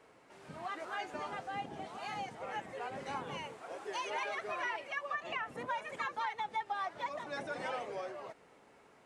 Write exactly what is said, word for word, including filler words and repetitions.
Вот мы с тобой, эй, эй, дай я куда, где Марья? Ты моя с тобой на дебате.